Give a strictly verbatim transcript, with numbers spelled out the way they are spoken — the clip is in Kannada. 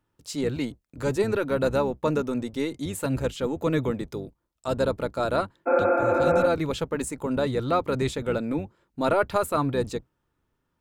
ಕೊಚ್ಚಿಯಲ್ಲಿ ಗಜೇಂದ್ರಗಢದ ಒಪ್ಪಂದದೊಂದಿಗೆ ಈ ಸಂಘರ್ಷವು ಕೊನೆಗೊಂಡಿತು, ಅದರ ಪ್ರಕಾರ ಟಿಪ್ಪು ಹೈದರಾಲಿ ವಶಪಡಿಸಿಕೊಂಡ ಎಲ್ಲಾ ಪ್ರದೇಶಗಳನ್ನು ಮರಾಠಾ ಸಾಮ್ರಾಜ್ಯಕ್ಕೆ